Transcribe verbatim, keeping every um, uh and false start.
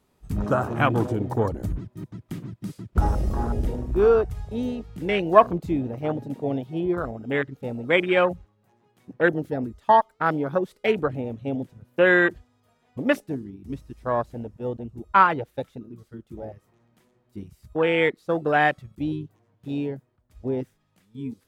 The Hamilton Corner. Good evening. Welcome to the Hamilton Corner here on American Family Radio, Urban Family Talk. I'm your host, Abraham Hamilton the third, Mister Reed, Mister Charles in the building, who I affectionately refer to as J Squared. So glad to be here with you.